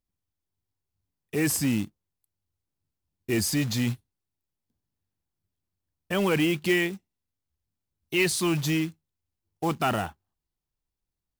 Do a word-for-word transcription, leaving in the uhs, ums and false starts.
esi esi ji. Enwere ike ịsụ ji ụtara